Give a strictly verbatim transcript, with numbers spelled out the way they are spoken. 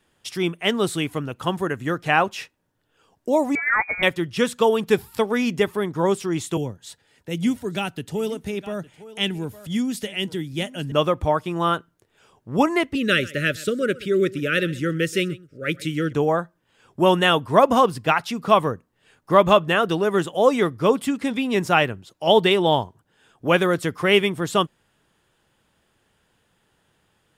stream endlessly from the comfort of your couch, or re- after just going to three different grocery stores that you forgot the toilet paper and refused to enter yet another parking lot? Wouldn't it be nice to have someone appear with the items you're missing right to your door? Well, now Grubhub's got you covered. Grubhub now delivers all your go-to convenience items all day long. Whether it's a craving for something